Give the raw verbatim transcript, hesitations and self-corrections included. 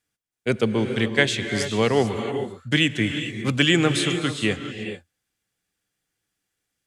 Это был приказчик из дворовых, бритый, в длинном сюртуке.